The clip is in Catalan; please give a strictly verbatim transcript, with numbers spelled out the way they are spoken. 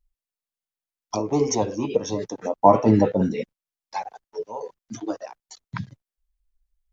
El vell jardí presenta una porta independent, d'arc rodó dovellat.